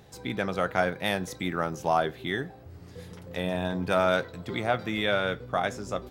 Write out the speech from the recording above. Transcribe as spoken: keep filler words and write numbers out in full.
Speed Demos Archive and Speedruns Live here. And uh, do we have the uh, prizes up